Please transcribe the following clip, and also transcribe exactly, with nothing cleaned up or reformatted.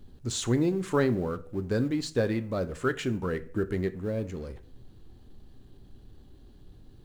The swinging framework would then be steadied by the friction brake gripping it gradually.